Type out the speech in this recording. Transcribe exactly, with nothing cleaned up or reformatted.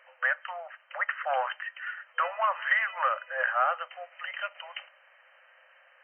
Vento muito forte. Então uma vírgula errada complica tudo.